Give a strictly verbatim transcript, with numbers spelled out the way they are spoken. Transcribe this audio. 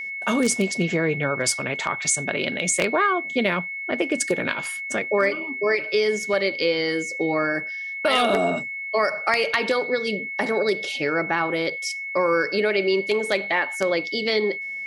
always makes me very nervous when I talk to somebody and they say, well, you know, I think it's good enough. It's like, or it, or it is what it is, or, I don't, or I, I don't really, I don't really care about it, or, you know what I mean? Things like that. So like, even